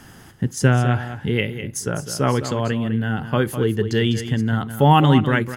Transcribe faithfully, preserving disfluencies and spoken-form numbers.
It's uh, yeah, it's uh, so exciting, and uh, hopefully the D's can uh, finally break